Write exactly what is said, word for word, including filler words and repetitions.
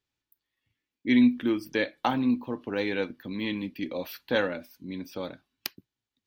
It includes the unincorporated community of Terrace, Minnesota.